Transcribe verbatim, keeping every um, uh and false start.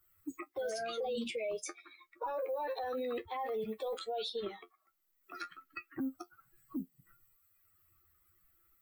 Let's play trade. What, what, um, Evan, dog's right here.